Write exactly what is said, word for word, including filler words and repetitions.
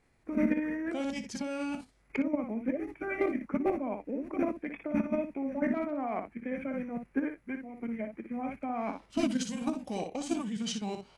こんにちは。今日は午前中より雲が多くなってきたなと思いながら自転車に乗ってレポートにやってきました。そうですね、なんか朝の日差しが